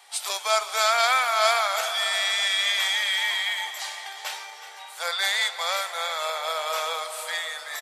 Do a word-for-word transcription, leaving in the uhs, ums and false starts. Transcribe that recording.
στο μπαρδάρι, θα λέει μάνα φίλη.